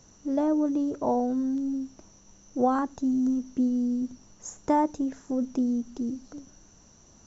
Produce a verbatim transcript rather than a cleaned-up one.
level on what be static